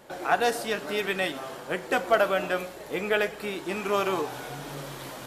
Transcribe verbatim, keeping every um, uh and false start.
அரசியல் தீர்வினை எட்டப்பட வேண்டும். எங்களுக்கு இன்றொரு